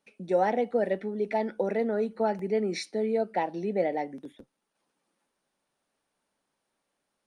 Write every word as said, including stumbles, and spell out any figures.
Joarreko errepublikan horren ohikoak diren istorio karliberalak dituzu.